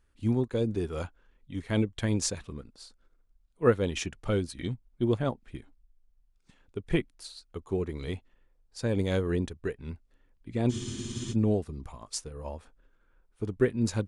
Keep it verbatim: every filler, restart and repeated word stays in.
you will go thither, you can obtain settlements, or if any should oppose you, we will help you. The Picts, accordingly, sailing over into Britain, began the northern parts thereof, for the Britons had